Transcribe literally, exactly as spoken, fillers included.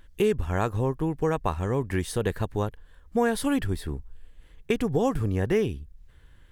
এই ভাড়াঘৰটোৰ পৰা পাহাৰৰ দৃশ্য দেখা পোৱাত মই আচৰিত হৈছোঁ। এইটো বৰ ধুনীয়া দেই!